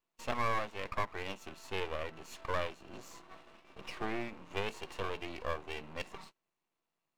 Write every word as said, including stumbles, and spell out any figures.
summarising a comprehensive survey discloses the true versatility of their methods.